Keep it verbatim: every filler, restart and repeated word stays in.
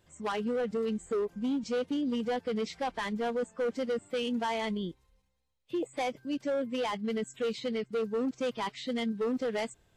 why you are doing so, B J P leader Kanishka Panda was quoted as saying by Ani. He said, "We told the administration if they won't take action and won't arrest